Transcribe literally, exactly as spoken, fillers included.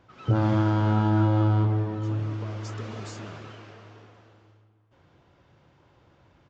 Final box demo slot.